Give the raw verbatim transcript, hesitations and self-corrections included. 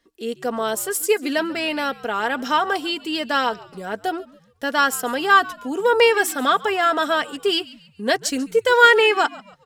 एकमासस्य विलम्बेन प्रारभामहीति यदा ज्ञातं तदा समयात् पूर्वमेव समापयामः इति न चिन्तितवानेव।